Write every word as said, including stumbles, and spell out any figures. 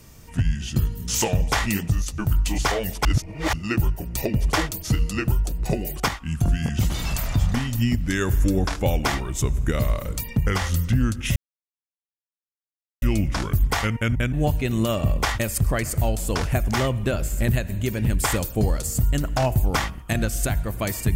Vision. Psalms, hymns, and spiritual songs. It's lyrical poems, potent lyrical poems. Ephesians. Be ye therefore followers of God, as dear children, and, and, and walk in love, as Christ also hath loved us, and hath given himself for us, an offering and a sacrifice to